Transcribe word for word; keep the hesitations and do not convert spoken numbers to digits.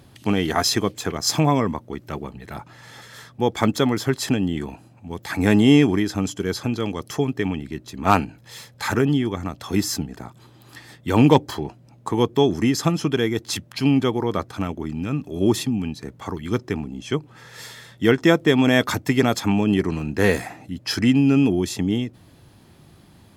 분의 야식업체가 성황을 맡고 있다고 합니다. 뭐 밤잠을 설치는 이유, 뭐 당연히 우리 선수들의 선정과 투혼 때문이겠지만 다른 이유가 하나 더 있습니다. 영거푸, 그것도 우리 선수들에게 집중적으로 나타나고 있는 오심 문제, 바로 이것 때문이죠. 열대야 때문에 가뜩이나 잠 못 이루는데 이 줄 있는 오심이